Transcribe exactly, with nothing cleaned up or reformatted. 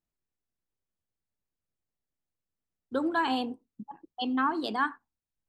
Đúng đó em, em nói vậy đó.